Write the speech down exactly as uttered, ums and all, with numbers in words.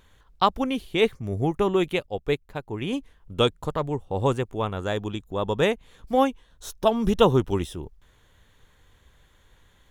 আপুনি শেষ মুহূৰ্তলৈকে অপেক্ষা কৰি দক্ষতাবোৰ সহজে পোৱা নাযায় বুলি কোৱা বাবে মই স্তম্ভিত হৈ পৰিছোঁ।